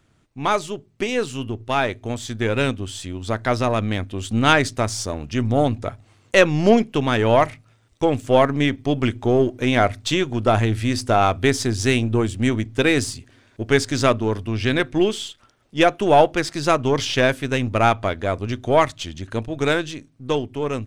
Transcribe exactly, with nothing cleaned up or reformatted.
Mas o peso do pai, considerando-se os acasalamentos na estação de monta, é muito maior, conforme publicou em artigo da revista A B C Z em dois mil e treze, o pesquisador do Geneplus e atual pesquisador-chefe da Embrapa Gado de Corte de Campo Grande, doutor Antônio